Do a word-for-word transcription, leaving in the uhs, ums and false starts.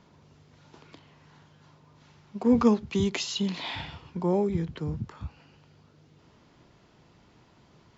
гугл пиксель гоу ютуб